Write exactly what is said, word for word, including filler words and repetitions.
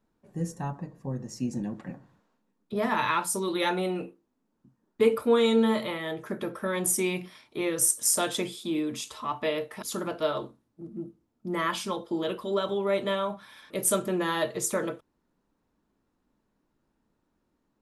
this topic for the season opener? Yeah, absolutely. I mean, Bitcoin and cryptocurrency is such a huge topic, sort of at the national political level right now. It's something that is starting to